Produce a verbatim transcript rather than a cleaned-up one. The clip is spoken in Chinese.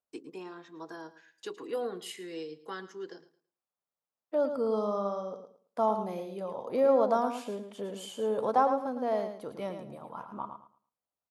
景点啊什么的，就不用去关注的。这个倒没有，因为我当时只是我大部分在酒店里面玩嘛。